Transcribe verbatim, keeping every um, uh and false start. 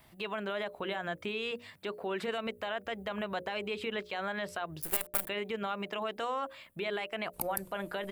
કે પણ દરવાજા ખોલ્યા નથી। જો ખોલશે તો અમે તરત જ તમને બતાવી દઈશું, એટલે ચેનલને સબસ્ક્રાઇબ પણ કરી દેજો। નવા મિત્રો હોય તો બેલ આઇકનને ઓન પણ કરી